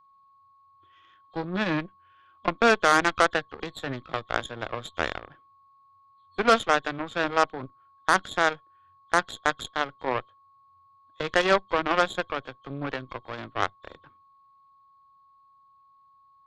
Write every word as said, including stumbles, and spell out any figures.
Kun myyn, on pöytä aina katettu itseni kaltaiselle ostajalle. Ylös laitan usein lapun X L, X X L-koot, eikä joukkoon ole sekoitettu muiden kokojen vaatteita.